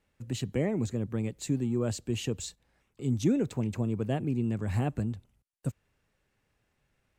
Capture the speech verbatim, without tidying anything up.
Bishop Barron was going to bring it to the U S bishops in June of twenty twenty, but that meeting never happened.